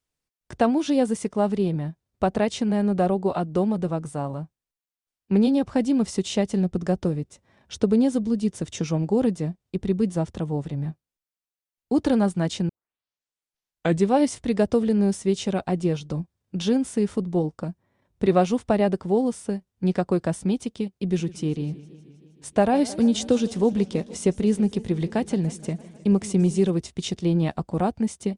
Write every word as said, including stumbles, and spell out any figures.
К тому же я засекла время, потраченное на дорогу от дома до вокзала. Мне необходимо все тщательно подготовить, чтобы не заблудиться в чужом городе и прибыть завтра вовремя. Утро назначено. Одеваюсь в приготовленную с вечера одежду, джинсы и футболка, привожу в порядок волосы, никакой косметики и бижутерии. Стараюсь уничтожить в облике все признаки привлекательности и максимизировать впечатление аккуратности